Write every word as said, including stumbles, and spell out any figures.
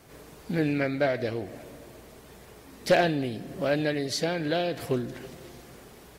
من من بعده تأني، وأن الإنسان لا يدخل